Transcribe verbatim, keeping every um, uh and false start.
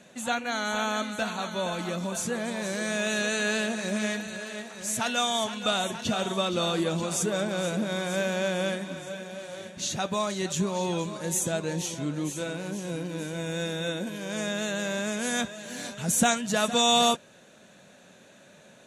زنم به هوای حسین، سلام بر کربلای حسین. شبای جمعه سر شلوغه، حسن جواب